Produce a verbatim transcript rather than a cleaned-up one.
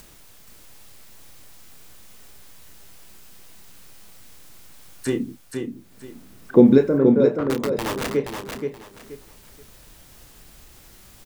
Fin, fin, fin. Completamente, completamente. ¿Qué? ¿Qué?